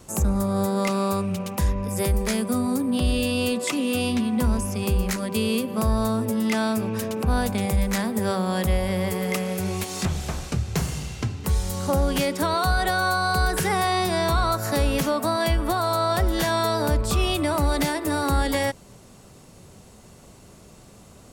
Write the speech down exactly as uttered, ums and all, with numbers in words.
सोम زندگونی چی نسیم و دیوالا فاده نداره خوی تارازه آخی بگویم والا چی نونه